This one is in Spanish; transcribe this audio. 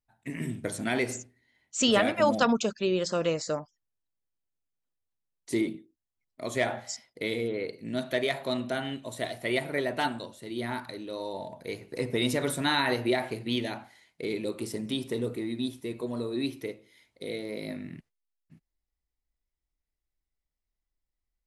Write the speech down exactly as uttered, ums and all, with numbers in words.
personales. O Sí, a mí sea, me gusta como, mucho escribir sobre eso. sí. O sea, eh, no estarías contando, o sea, estarías relatando, sería lo, es- experiencias personales, viajes, vida, eh, lo que sentiste, lo que viviste, cómo lo viviste. Eh,